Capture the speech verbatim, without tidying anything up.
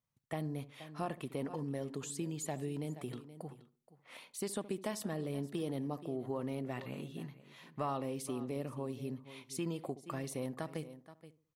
Tänne harkiten ommeltu sinisävyinen tilkku. Se sopi täsmälleen pienen makuuhuoneen väreihin, vaaleisiin verhoihin, sinikukkaiseen tapettiin